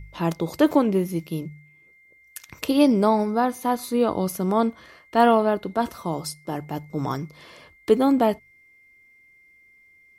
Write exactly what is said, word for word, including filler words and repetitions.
پرداخته کندزگین که یه نامور سر سوی آسمان برآورد و بد خواست بر بدگمان. بدان بر